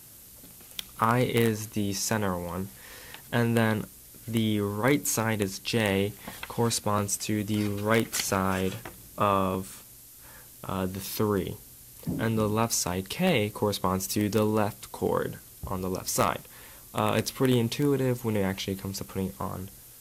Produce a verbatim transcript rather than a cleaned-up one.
I is the center one, and then the right side is J, corresponds to the right side of uh, the three, and the left side K corresponds to the left chord on the left side. Uh, it's pretty intuitive when it actually comes to putting on